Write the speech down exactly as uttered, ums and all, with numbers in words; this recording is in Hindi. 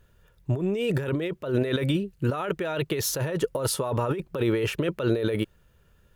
मुन्नी घर में पलने लगी, लाड़ प्यार के सहज और स्वाभाविक परिवेश में पलने लगी।